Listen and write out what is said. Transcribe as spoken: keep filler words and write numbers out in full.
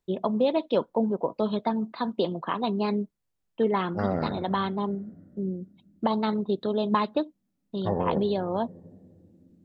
Thì ông biết đấy, kiểu công việc của tôi hơi tăng thăng tiến cũng khá là nhanh. Tôi làm hiện tại À, là ba năm. Ừ. ba năm thì tôi lên ba chức. Thì ồ, hiện tại bây giờ á,